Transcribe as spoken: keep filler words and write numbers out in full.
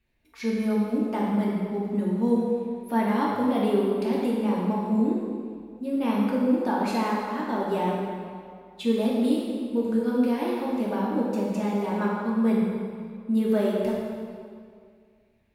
Romeo muốn tặng mình một nụ hôn, và đó cũng là điều trái tim nàng mong muốn. Nhưng nàng không muốn tỏ ra quá bạo dạn. Juliet biết một người con gái không thể bảo một chàng trai lạ mặt hơn mình. Như vậy thật